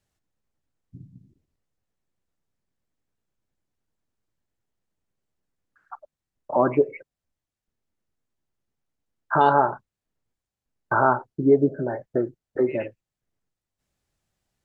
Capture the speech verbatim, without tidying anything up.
और जो, हाँ हाँ हाँ, ये भी सुना है, सही सही कह रहे हैं।